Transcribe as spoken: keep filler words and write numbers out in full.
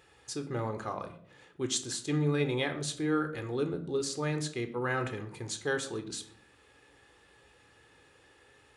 of melancholy, which the stimulating atmosphere and limitless landscape around him can scarcely display.